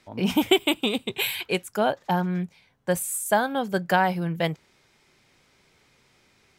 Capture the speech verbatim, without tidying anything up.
It's got um the son of the guy who invented